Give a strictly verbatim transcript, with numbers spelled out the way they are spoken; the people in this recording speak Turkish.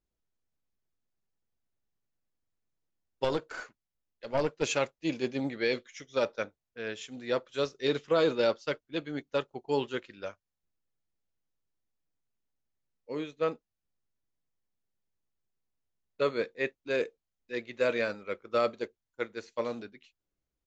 Balık ya balık da şart değil, dediğim gibi ev küçük zaten. Ee, şimdi yapacağız. Airfryer'da yapsak bile bir miktar koku olacak illa. O yüzden tabii etle de gider yani rakı. Daha bir de karides falan dedik.